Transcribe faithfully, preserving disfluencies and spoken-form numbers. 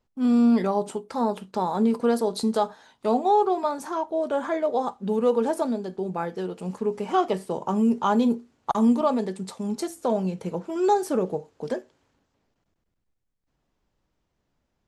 음, 야, 좋다, 좋다. 아니, 그래서 진짜 영어로만 사고를 하려고 하- 노력을 했었는데, 너 말대로 좀 그렇게 해야겠어. 안, 아닌, 안 그러면 내 좀 정체성이 되게 혼란스러울 것 같거든?